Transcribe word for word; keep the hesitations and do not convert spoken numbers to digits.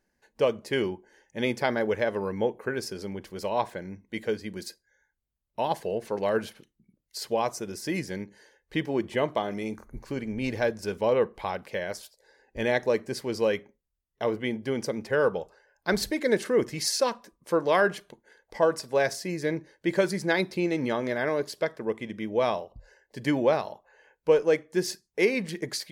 Doug too. And anytime I would have a remote criticism, which was often because he was awful for large swaths of the season, people would jump on me, including meatheads of other podcasts, and act like this was like I was being doing something terrible. I'm speaking the truth. He sucked for large parts of last season because he's nineteen and young, and I don't expect the rookie to be well, to do well. But like this age excuse